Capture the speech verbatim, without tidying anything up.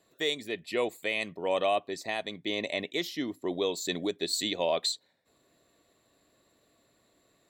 things that Joe Fan brought up as having been an issue for Wilson with the Seahawks.